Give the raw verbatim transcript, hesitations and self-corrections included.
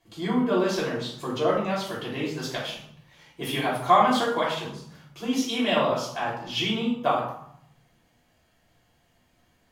Thank you, the listeners, for joining us for today's discussion. If you have comments or questions, please email us at genie dot